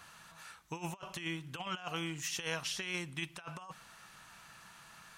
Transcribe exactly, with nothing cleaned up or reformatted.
Où vas-tu dans la rue chercher du tabac?